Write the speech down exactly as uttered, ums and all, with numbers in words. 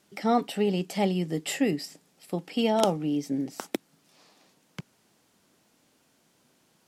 We can't really tell you the truth for P R reasons.